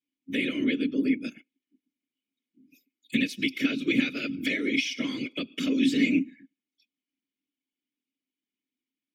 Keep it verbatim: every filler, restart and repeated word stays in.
they don't really believe that. And it's because we have a very strong opposing